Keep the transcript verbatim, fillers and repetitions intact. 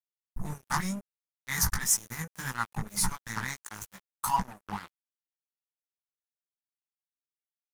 Humphrey es presidente de la Comisión de Becas del Commonwealth.